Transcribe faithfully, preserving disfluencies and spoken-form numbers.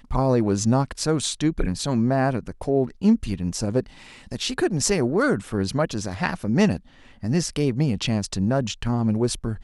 Polly was knocked so stupid and so mad at the cold impudence of it that she couldn't say a word for as much as a half a minute, and this gave me a chance to nudge Tom and whisper,